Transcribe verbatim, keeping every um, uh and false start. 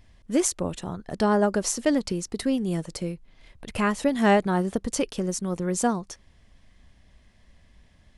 This brought on a dialogue of civilities between the other two, but Catherine heard neither the particulars nor the result.